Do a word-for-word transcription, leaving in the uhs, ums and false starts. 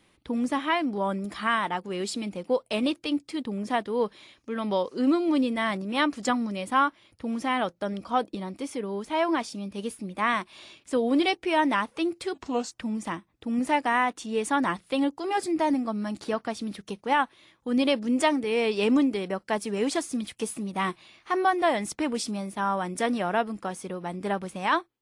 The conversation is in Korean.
동사할 무언가라고 외우시면 되고 anything to 동사도 물론 뭐 의문문이나 아니면 부정문에서 동사할 어떤 것 이런 뜻으로 사용하시면 되겠습니다. 그래서 오늘의 표현 nothing to 플러스 동사. 동사가 뒤에서 nothing을 꾸며준다는 것만 기억하시면 좋겠고요. 오늘의 문장들, 예문들 몇 가지 외우셨으면 좋겠습니다. 한 번 더 연습해 보시면서 완전히 여러분 것으로 만들어 보세요.